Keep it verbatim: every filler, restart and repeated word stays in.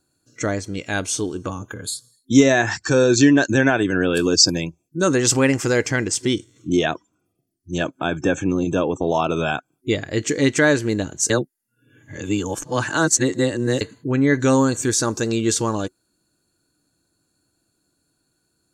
drives me absolutely bonkers. Yeah, because you're not. They're not even really listening. No, they're just waiting for their turn to speak. Yeah. Yep, I've definitely dealt with a lot of that. Yeah, it it drives me nuts. Yep. The well, when you're going through something, you just want to like